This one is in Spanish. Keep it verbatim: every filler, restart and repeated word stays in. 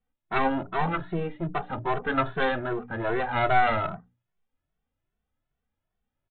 Aún, aún así, sin pasaporte, no sé, me gustaría viajar a,